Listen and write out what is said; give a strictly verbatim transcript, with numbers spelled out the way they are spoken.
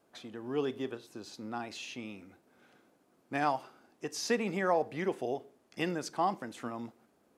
to really give us this nice sheen. Now, it's sitting here all beautiful in this conference room,